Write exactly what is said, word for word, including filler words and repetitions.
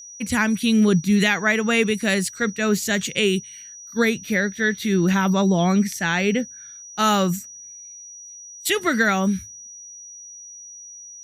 Time King would do that right away because Crypto is such a great character to have alongside of Supergirl.